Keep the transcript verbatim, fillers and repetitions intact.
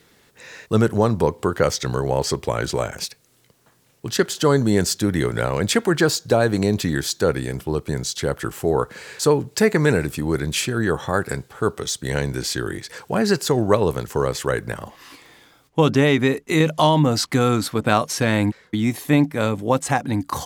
Limit one book per customer while supplies last. Well, Chip's joined me in studio now. And Chip, we're just diving into your study in Philippians chapter four. So take a minute, if you would, and share your heart and purpose behind this series. Why is it so relevant for us right now? Well, Dave, it, it almost goes without saying. You think of what's happening